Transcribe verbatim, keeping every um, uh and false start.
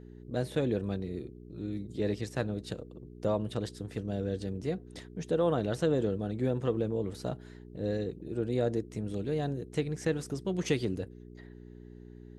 Ben söylüyorum hani e, gerekirse hani ça- devamlı çalıştığım firmaya vereceğim diye. Müşteri onaylarsa veriyorum. Hani güven problemi olursa e, ürünü iade ettiğimiz oluyor. Yani teknik servis kısmı bu şekilde.